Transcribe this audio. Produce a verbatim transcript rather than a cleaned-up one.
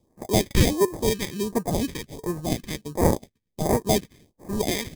Like, I would say that Luka Doncic is that type of guy. Right? Like, yes,